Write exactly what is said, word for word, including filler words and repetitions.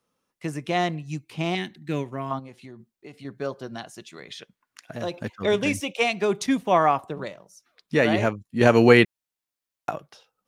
'Cause again, you can't go wrong if you're if you're built in that situation. Yeah, Like, I or totally at agree. least it can't go too far off the rails, Yeah, you right? have you have a way out.